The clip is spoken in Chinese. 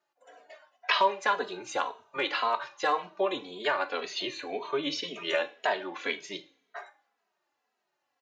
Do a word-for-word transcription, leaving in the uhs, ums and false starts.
汤加的影响为他将波利尼亚的习俗和一些语言带入斐济。